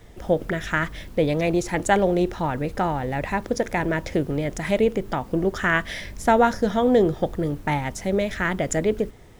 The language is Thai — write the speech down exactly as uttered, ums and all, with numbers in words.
พบนะคะเดี๋ยวยังไงดิฉันจะลงรีพอร์ตไว้ก่อนแล้วถ้าผู้จัดการมาถึงเนี่ยจะให้รีบติดต่อคุณลูกค้าทราบว่าคือห้องหนึ่งหกหนึ่งแปดใช่ไหมคะเดี๋ยวจะรีบติด